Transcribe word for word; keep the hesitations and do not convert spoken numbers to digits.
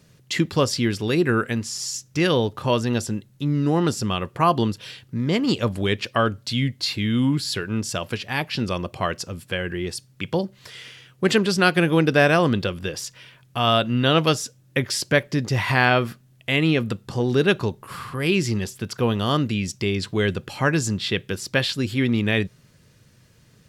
two plus years later and still causing us an enormous amount of problems, many of which are due to certain selfish actions on the parts of various people, which I'm just not going to go into that element of this. Uh, none of us expected to have any of the political craziness that's going on these days, where the partisanship, especially here in the United States,